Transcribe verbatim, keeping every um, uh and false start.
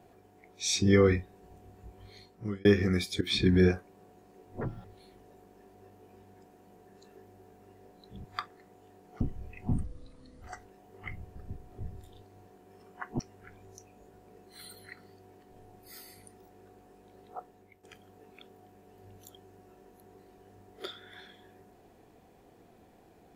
силой, уверенностью в себе.